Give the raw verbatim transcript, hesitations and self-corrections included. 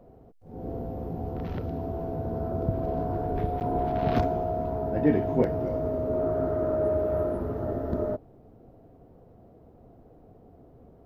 I did it quick, though.